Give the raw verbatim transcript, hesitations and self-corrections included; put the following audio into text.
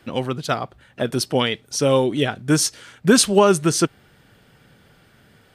over the top at this point. So yeah, this this was the